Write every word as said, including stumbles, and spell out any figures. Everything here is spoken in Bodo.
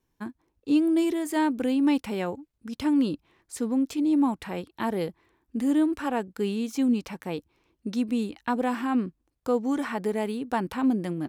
इं नैरोजा ब्रै माइथायाव बिथांनि सुबुंथिनि मावथाय आरो धोरोम फाराग गैयै जिउनि थाखाय गिबि आब्राहाम क'वूर हादोरारि बान्था मोनदोंमोन।